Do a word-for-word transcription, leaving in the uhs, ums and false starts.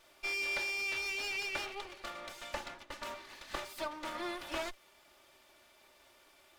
So move your